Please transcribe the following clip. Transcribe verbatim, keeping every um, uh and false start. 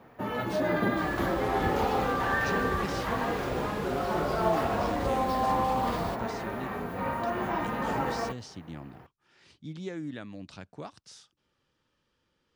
Il y a eu la montre à quartz.